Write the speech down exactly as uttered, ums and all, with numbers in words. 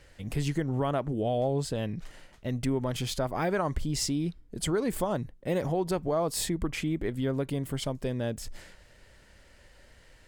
because you can run up walls and and do a bunch of stuff. I have it on P C. It's really fun, and it holds up well. It's super cheap if you're looking for something that's